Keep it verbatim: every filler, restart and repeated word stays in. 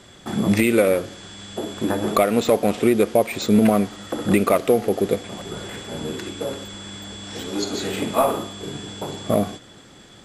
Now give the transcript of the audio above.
vile care nu s-au construit de fapt și sunt numai din carton făcute. Vedeți că sunt și în hală? Ah.